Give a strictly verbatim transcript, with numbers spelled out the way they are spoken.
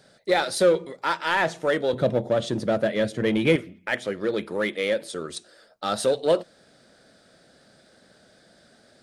Yeah, so I, I asked Vrabel a couple of questions about that yesterday, and he gave actually really great answers. Uh, so let